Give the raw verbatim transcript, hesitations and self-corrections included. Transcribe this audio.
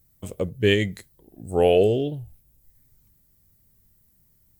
a big role